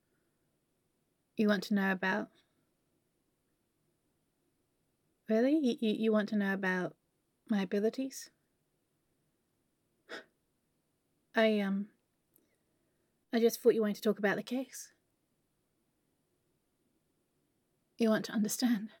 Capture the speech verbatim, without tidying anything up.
You want to know about... Really? You, you, you want to know about my abilities? I, um... I just thought you wanted to talk about the case. You want to understand.